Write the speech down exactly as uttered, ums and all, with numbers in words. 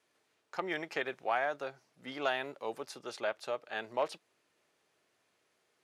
communicated via the V LAN over to this laptop and multiple